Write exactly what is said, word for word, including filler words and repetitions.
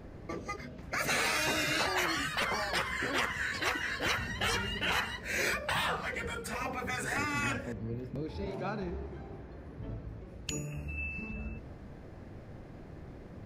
Look at the top of his head! Oh shit, got it.